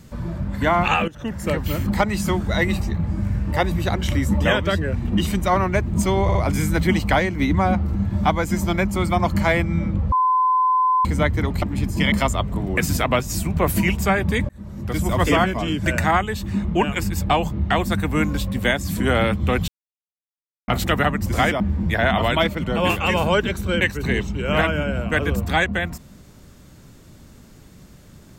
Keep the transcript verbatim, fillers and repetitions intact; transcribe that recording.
Ja, ah, gut gesagt, ne? Kann ich so eigentlich... Kann ich mich anschließen, glaube ja, danke. ich. Ich finde es auch noch nicht so, also es ist natürlich geil, wie immer, aber es ist noch nicht so, es war noch kein gesagt hätte, okay, ich habe mich jetzt direkt krass abgeholt. Es ist aber super vielseitig, das, das muss man sagen, dekalisch und ja. es ist auch außergewöhnlich divers für Deutsche. Also ich glaube, wir haben jetzt drei... Ja, ja, aber, aber, aber heute extrem. extrem. Ja, wir, ja, ja, wir hatten also. jetzt drei Bands.